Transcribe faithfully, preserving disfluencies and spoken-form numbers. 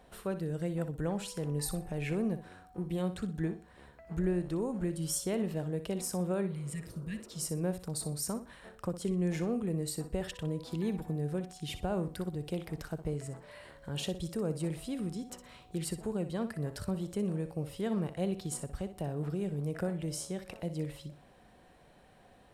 Parfois de rayures blanches si elles ne sont pas jaunes, ou bien toutes bleues. Bleu d'eau, bleu du ciel vers lequel s'envolent les acrobates qui se meuvent en son sein quand ils ne jonglent, ne se perchent en équilibre ou ne voltigent pas autour de quelques trapèzes. Un chapiteau à Dieulfi, vous dites ? Il se pourrait bien que notre invitée nous le confirme, elle qui s'apprête à ouvrir une école de cirque à Dieulfi.